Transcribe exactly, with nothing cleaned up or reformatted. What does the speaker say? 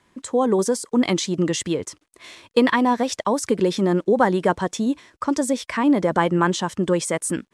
torloses Unentschieden gespielt. In einer recht ausgeglichenen Oberligapartie konnte sich keine der beiden Mannschaften durchsetzen.